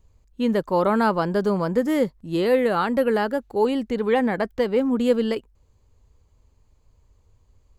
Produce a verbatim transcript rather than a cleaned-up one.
இந்த கொரோனா வந்ததும் வந்தது, ஏழு ஆண்டுகளாக கோயில் திருவிழா நடத்தவே முடியவில்லை.